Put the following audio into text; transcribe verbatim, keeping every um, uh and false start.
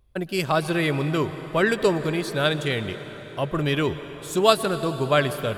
కి హాజరయ్యే ముందు పళ్ళు తోముకుని స్నానం చేయండి, అప్పుడు మీరు సువాసనతో గుబాళిస్తారు.